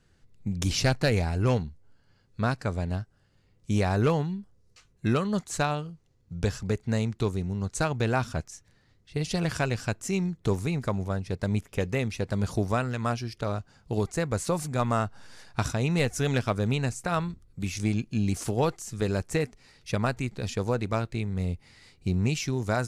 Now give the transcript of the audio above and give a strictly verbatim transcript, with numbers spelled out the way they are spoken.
גישת היעלום. מה הכוונה? יעלום לא נוצר בתנאים טובים, הוא נוצר בלחץ. שיש עליך לחצים טובים כמובן, שאתה מתקדם, שאתה מכוון למשהו שאתה רוצה, בסוף גם החיים מייצרים לך, ומן הסתם, בשביל לפרוץ ולצאת, שמעתי, השבוע דיברתי עם, עם מישהו, ואז